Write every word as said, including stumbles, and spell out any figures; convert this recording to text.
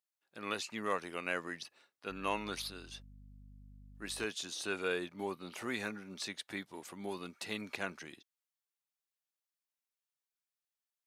and less neurotic on average than non-listeners. Researchers surveyed more than three hundred six people from more than ten countries.